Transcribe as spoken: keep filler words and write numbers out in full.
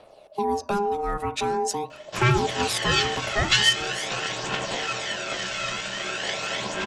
He was bending over trying to hide his stop the purchases.